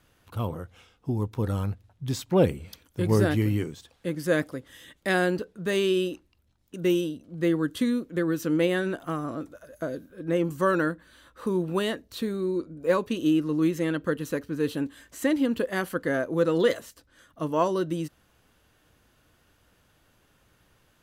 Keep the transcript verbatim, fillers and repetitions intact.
color who were put on display, the exactly. word you used. Exactly. And they they they were two there was a man uh, uh, named Werner who went to L P E, the Louisiana Purchase Exposition, sent him to Africa with a list of all of these